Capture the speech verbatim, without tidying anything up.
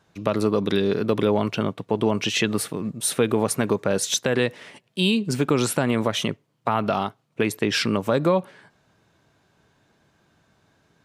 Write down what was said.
bardzo dobry, dobre łącze, no to podłączyć się do sw- swojego własnego P S cztery i z wykorzystaniem właśnie pada PlayStationowego